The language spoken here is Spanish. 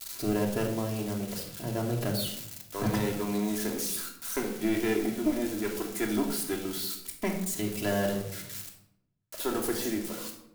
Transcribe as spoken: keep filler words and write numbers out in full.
Estuviera termodinámica. Hágame caso. Tome luminiscencia. Yo dije luminiscencia porque lux de luz. Sí, claro. Solo fue chiripa.